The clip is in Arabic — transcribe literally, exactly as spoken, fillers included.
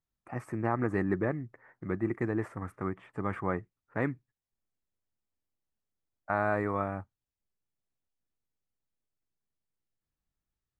تحس ان هي عامله زي اللبان، يبقى دي اللي كده لسه ما استوتش، تبقى شويه، فاهم؟ ايوه.